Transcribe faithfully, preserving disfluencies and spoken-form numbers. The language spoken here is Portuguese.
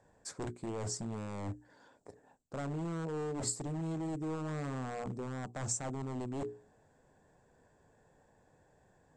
Porque, assim, é... Pra mim, o streaming, ele deu uma, deu uma passada no limite.